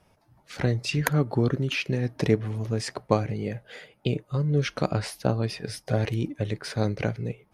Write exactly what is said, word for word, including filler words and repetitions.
Франтиха горничная требовалась к барыне, и Аннушка осталась с Дарьей Александровной.